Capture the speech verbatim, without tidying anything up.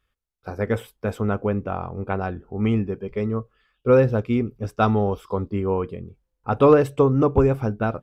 O sea, sé que esta es una cuenta, un canal humilde, pequeño, pero desde aquí estamos contigo, Jenny. A todo esto no podía faltar